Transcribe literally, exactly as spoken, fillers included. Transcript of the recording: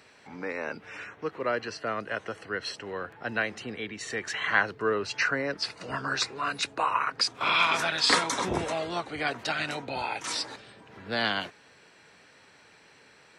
Man, look what I just found at the thrift store. A nineteen eighty-six Hasbro's Transformers lunchbox. Oh, that is so cool. Oh, look, we got Dinobots. That